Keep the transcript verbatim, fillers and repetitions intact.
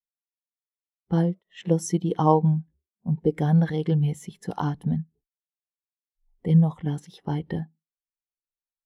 Bald schloss sie die Augen und begann regelmäßig zu atmen. Dennoch las ich weiter.